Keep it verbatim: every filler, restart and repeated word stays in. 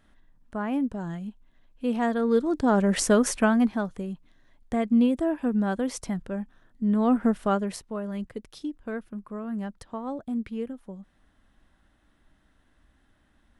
By and by, he had a little daughter so strong and healthy that neither her mother's temper nor her father's spoiling could keep her from growing up tall and beautiful.